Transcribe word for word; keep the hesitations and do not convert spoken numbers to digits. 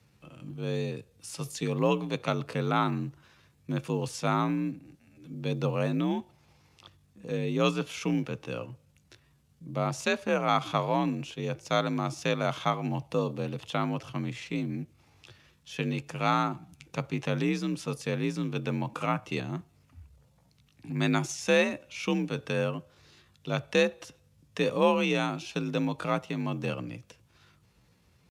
וסוציולוג וכלכלן מפורסם בדורנו, יוזף שומפטר. בספר האחרון שיצא למעשה לאחר מותו ב-אלף תשע מאות חמישים, שנקרא קפיטליזם, סוציאליזם ודמוקרטיה, מנסה שומפטר לתת תיאוריה של דמוקרטיה מודרנית.